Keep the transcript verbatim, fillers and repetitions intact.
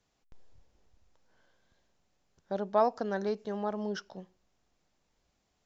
рыбалка на летнюю мормышку